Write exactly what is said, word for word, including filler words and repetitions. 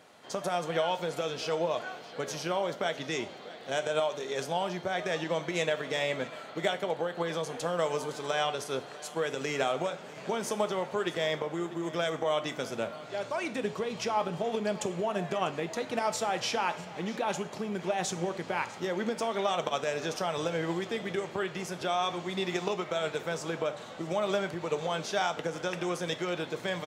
Sometimes when your offense doesn't show up, but you should always pack your D. That, that all, as long as you pack that, you're going to be in every game. And we got a couple breakaways on some turnovers, which allowed us to spread the lead out. It wasn't so much of a pretty game, but we, we were glad we brought our defense today. Yeah, I thought you did a great job in holding them to one and done. They take an outside shot, and you guys would clean the glass and work it back. Yeah, we've been talking a lot about that. It's just trying to limit people. We think we do a pretty decent job, and we need to get a little bit better defensively, but we want to limit people to one shot because it doesn't do us any good to defend.